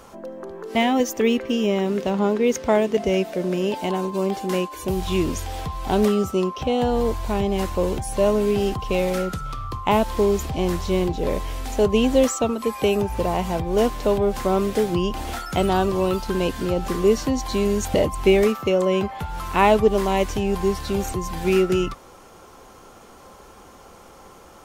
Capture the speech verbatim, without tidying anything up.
Now it's three p m, the hungriest part of the day for me, and I'm going to make some juice. I'm using kale, pineapple, celery, carrots, apples, and ginger. So these are some of the things that I have left over from the week, and I'm going to make me a delicious juice that's very filling. I wouldn't lie to you, this juice is really